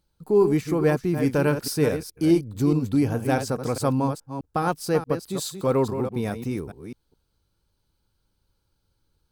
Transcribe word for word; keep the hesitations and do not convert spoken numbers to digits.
को विश्वव्यापी वितरक सेयर्स एक जुन दुई हजार सत्रसम्म पाँच सय पच्चिस करोड रुपियाँ थियो।